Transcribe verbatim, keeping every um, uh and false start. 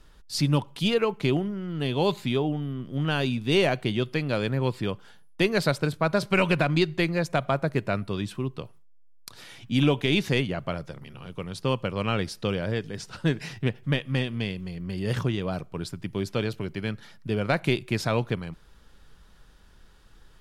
sino quiero que un negocio, un, una idea que yo tenga de negocio, tenga esas tres patas, pero que también tenga esta pata que tanto disfruto. Y lo que hice, ya para terminar, ¿eh? con esto, perdona la historia, ¿eh? me, me, me, me, me dejo llevar por este tipo de historias porque tienen, de verdad que, que es algo que me...